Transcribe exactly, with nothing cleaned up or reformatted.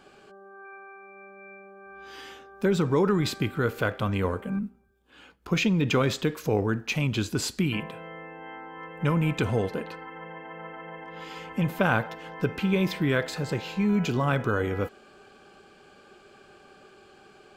There's a rotary speaker effect on the organ. Pushing the joystick forward changes the speed. No need to hold it. In fact, the P A three X has a huge library of effects.